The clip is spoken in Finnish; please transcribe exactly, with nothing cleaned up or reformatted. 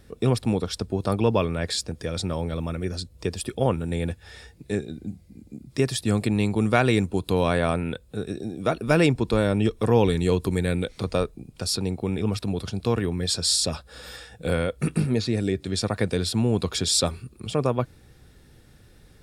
ilmastonmuutoksesta puhutaan globaalina eksistentiaalisena ongelmana, mitä se tietysti on, niin tietysti jonkin niin kuin väliinputoajan, väliinputoajan rooliin joutuminen tota, tässä niin kuin ilmastonmuutoksen torjumisessa ö, ja siihen liittyvissä rakenteellisissa muutoksissa, sanotaan vaikka